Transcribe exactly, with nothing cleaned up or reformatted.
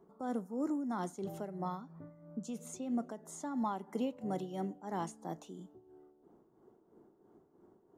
पर वो रूह नाजिल फरमा जिससे मुक़द्दसा मार्गरेट मरियम आरास्ता थी।